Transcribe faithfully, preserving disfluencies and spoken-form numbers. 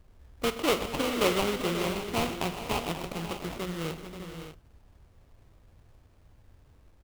The kids clean the laundry and press as hard as the competition is.